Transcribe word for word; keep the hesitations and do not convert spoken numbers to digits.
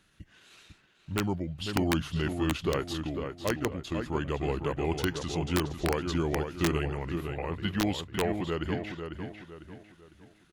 Memorable stories from their first day at school. eight two two three double oh double oh. Text us on zero four eight zero eight one three nine five. Did yours go off without a hitch?